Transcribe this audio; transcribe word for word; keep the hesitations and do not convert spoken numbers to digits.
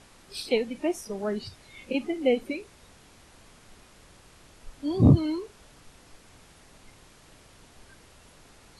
cheio de pessoas, entendessem? Uhum.